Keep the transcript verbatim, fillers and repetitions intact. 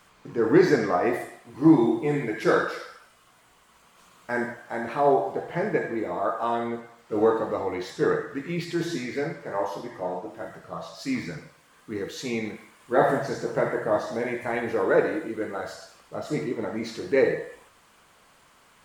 the risen life grew in the church, and, and how dependent we are on the work of the Holy Spirit. The Easter season can also be called the Pentecost season. We have seen references to Pentecost many times already, even last, last week, even on Easter Day.